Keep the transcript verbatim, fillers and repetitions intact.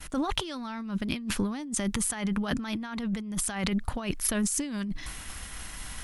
The lucky alarm of an influenza decided what might not have been decided quite so soon.